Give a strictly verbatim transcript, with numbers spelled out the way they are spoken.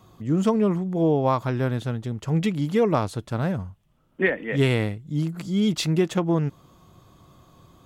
윤석열 후보와 관련해서는 지금 정직 이 개월 나왔었잖아요. 예, 예. 예. 이, 이 징계 처분